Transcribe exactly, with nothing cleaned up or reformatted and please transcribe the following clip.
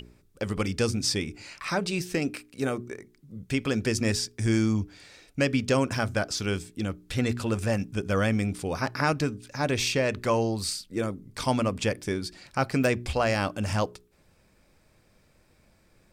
everybody doesn't see. How do you think, you know, people in business who maybe don't have that sort of, you know, pinnacle event that they're aiming for, how, how do how do shared goals, you know, common objectives, how can they play out and help